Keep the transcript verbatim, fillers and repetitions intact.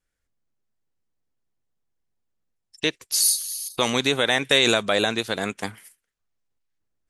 Sí, son muy diferentes y las bailan diferente.